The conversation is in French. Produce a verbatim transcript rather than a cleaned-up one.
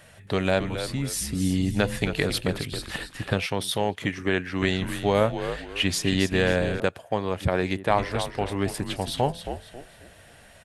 Dans l'âme aussi, si Nothing Else Matters. C'est une chanson que je voulais le jouer une fois. J'ai essayé de- d'apprendre à faire la guitare juste pour jouer cette chanson.